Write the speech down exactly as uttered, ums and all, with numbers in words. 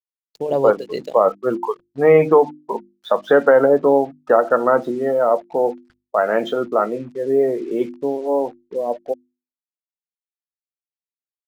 थोड़ा बहुत तो बिल्कुल, देता हूँ। ब बिल्कुल। नहीं तो प सबसे पहले तो क्या करना चाहिए आपको फाइनेंशियल प्लानिंग के लिए एक तो आपको